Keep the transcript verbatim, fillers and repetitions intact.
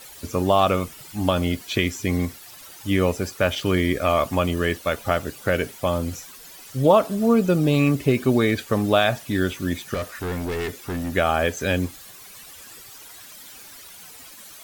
There's a lot of money chasing yields, especially uh, money raised by private credit funds. What were the main takeaways from last year's restructuring wave for you guys? And